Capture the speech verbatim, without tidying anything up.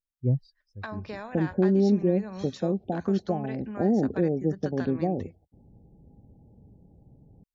Aunque ahora ha disminuido mucho, la costumbre no ha desaparecido totalmente.